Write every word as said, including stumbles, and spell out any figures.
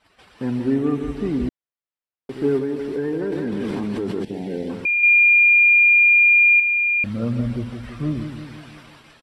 and we will see if there is a legend under the fire. The moment of the truth.